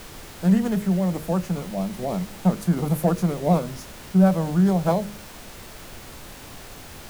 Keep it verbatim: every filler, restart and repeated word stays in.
And even if you're one of the fortunate ones, one, or two of the fortunate ones, who have a real health